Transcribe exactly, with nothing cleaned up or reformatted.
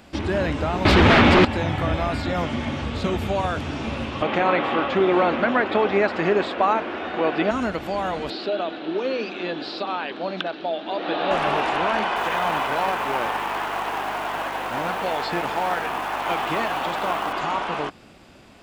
Standing, Donaldson Baptista Encarnacion so far accounting for two of the runs. Remember I told you he has to hit a spot? Well, Deanna Navarro was set up way inside, wanting that ball up and in, and it's right down Broadway. And that ball's hit hard, and again, just off the top of the